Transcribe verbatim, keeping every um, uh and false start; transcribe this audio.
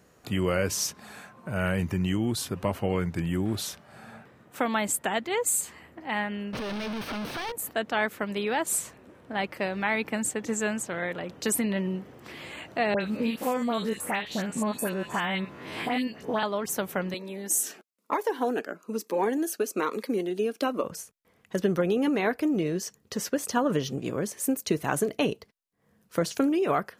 the U S uh, in the news, above all in the news? From my studies and uh, maybe from friends that are from the U S, like uh, American citizens, or like just in an um, informal discussions most of the time, and well, also from the news. Arthur Honegger, who was born in the Swiss mountain community of Davos, has been bringing American news to Swiss television viewers since two thousand eight. First from New York,